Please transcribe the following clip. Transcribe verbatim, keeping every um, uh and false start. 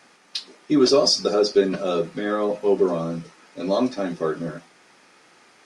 He was also the husband of Merle Oberon and longtime partner.